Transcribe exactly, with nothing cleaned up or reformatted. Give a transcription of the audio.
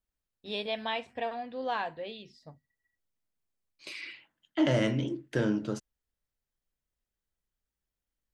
E ele é mais para ondulado, é isso? É, nem tanto